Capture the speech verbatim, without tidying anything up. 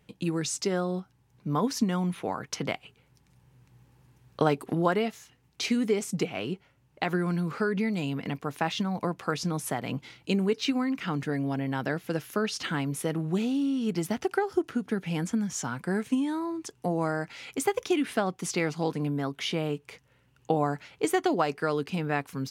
you were still most known for today? Like, what if to this day, everyone who heard your name in a professional or personal setting in which you were encountering one another for the first time said, wait, is that the girl who pooped her pants on the soccer field? Or is that the kid who fell up the stairs holding a milkshake? Or is that the white girl who came back from